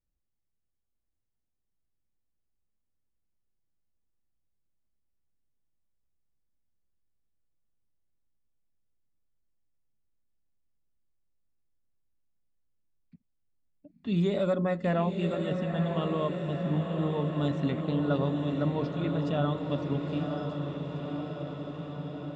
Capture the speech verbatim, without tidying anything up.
तो ये अगर मैं कह रहा हूँ कि अगर जैसे मैंने मान लो अब मशरूम को अब मैं सिलेक्ट करने लगा हूँ, मतलब मोस्टली मैं चाह रहा हूँ कि मशरूम की